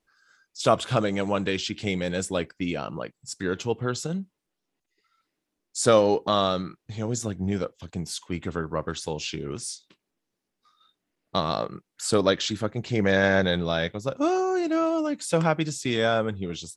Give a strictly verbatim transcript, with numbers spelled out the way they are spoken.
stopped coming. And one day she came in as like the um like spiritual person. So um he always like knew that fucking squeak of her rubber sole shoes. Um so like she fucking came in and like was like, oh, you know, like so happy to see him. And he was just